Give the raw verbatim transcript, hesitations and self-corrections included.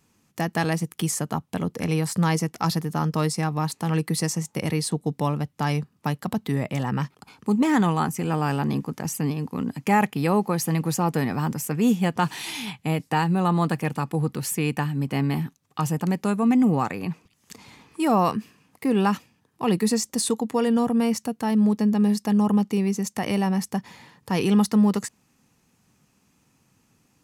tällaiset kissatappelut, eli jos naiset asetetaan toisiaan vastaan, oli kyseessä sitten eri sukupolvet tai vaikkapa työelämä. Mutta mehän ollaan sillä lailla niin kuin tässä niin kuin kärkijoukoissa, niin kuin saatoin jo vähän tuossa vihjata, että me ollaan monta kertaa puhuttu siitä, miten me asetamme toivomme nuoriin. Joo, kyllä. Oli kyse sitten sukupuolinormeista tai muuten tämmöisestä normatiivisesta elämästä tai ilmastonmuutoksesta.